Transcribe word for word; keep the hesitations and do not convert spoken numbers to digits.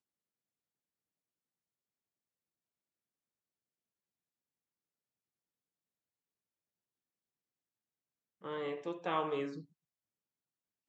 Ah, é total mesmo.